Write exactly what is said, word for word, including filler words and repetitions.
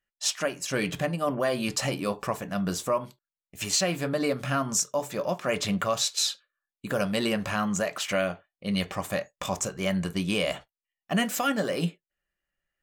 straight through, depending on where you take your profit numbers from. If you save a million pounds off your operating costs, you got a million pounds extra in your profit pot at the end of the year. And then finally,